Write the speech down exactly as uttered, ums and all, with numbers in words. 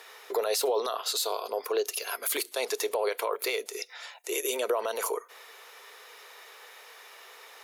I Solna så sa någon politiker här, men flytta inte till Bagartorp, det är, det, det är inga bra människor.